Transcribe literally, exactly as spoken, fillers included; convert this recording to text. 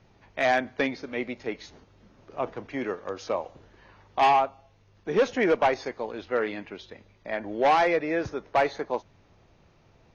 and things that maybe takes a computer or so. Uh, the history of the bicycle is very interesting, and why it is that bicycles